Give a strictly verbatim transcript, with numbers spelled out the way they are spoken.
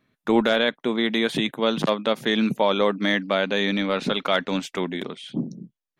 Two direct-to-video sequels of the film followed, made by the Universal Cartoon Studios.